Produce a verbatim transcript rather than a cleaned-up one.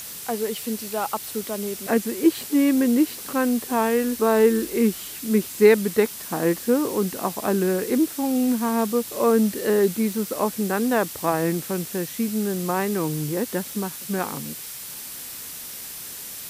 Also ich finde die da absolut daneben. Also ich nehme nicht dran teil, weil ich mich sehr bedeckt halte und auch alle Impfungen habe. Und äh, dieses Aufeinanderprallen von verschiedenen Meinungen hier, das macht mir Angst.